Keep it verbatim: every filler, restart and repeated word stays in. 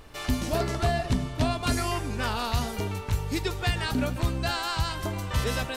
Volver como alumna y tu pena profunda.